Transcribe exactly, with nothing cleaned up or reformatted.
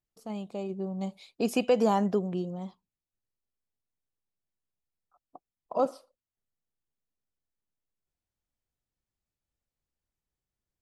सही कही तूने। इसी पे ध्यान दूंगी मैं। और